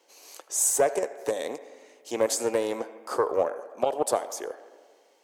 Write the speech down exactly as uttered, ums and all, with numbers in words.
Second thing, he mentions the name Kurt Warner multiple times here.